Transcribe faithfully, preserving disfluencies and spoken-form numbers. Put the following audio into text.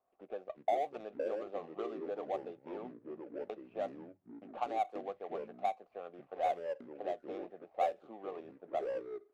because all the midfielders are really good at what they do. It's just, you kind of have to look at what the tactics are going to be for that, for that game to decide who really is the best.